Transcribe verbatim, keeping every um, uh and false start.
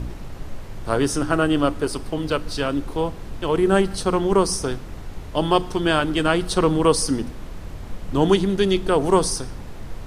다윗은 하나님 앞에서 폼 잡지 않고 어린아이처럼 울었어요. 엄마 품에 안긴 아이처럼 울었습니다. 너무 힘드니까 울었어요.